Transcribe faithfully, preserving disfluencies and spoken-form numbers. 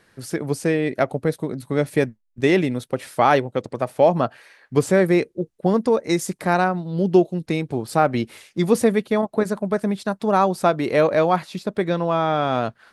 você, você acompanha a disco- discografia dele no Spotify, ou qualquer outra plataforma, você vai ver o quanto esse cara mudou com o tempo, sabe? E você vê que é uma coisa completamente natural, sabe? É, é o artista pegando uma.